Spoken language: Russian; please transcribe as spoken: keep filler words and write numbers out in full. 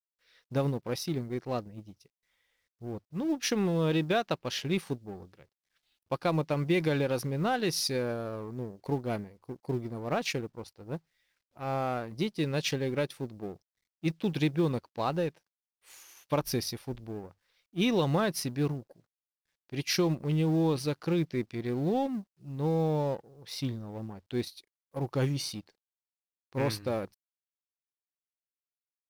давно просили, он говорит, ладно, идите. Вот. Ну, в общем, ребята пошли в футбол играть. Пока мы там бегали, разминались, ну, кругами, круги наворачивали просто, да, а дети начали играть в футбол. И тут ребенок падает в процессе футбола и ломает себе руку. Причем у него закрытый перелом, но сильно ломать. То есть рука висит. Просто